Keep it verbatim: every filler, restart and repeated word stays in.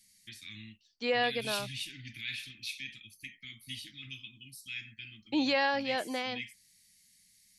Bis an, und Ja, dann genau. erscheine ich irgendwie drei Stunden später auf TikTok, wie ich immer noch am Rumsliden bin und immer noch Ja, am ja, nächsten, am nein. nächsten.